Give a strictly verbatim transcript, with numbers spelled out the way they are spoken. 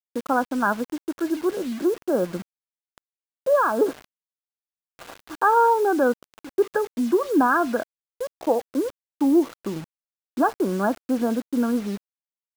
que colecionava esse tipo de brinquedo. E aí, ai meu Deus, então do nada ficou um surto. E assim, não é dizendo que não existe